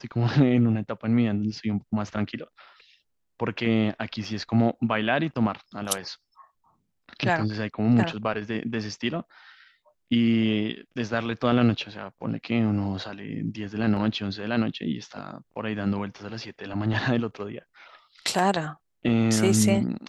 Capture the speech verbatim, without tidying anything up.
Estoy como en una etapa en mi vida donde estoy un poco más tranquilo, porque aquí sí es como bailar y tomar a la vez. Claro, Entonces hay como claro. muchos bares de, de ese estilo y es darle toda la noche, o sea, pone que uno sale diez de la noche, once de la noche y está por ahí dando vueltas a las siete de la mañana del otro día. Claro, sí, sí. Em,